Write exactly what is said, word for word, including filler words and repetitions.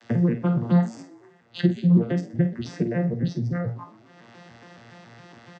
J'ai fini le reste de la plus célèbre de ses œuvres.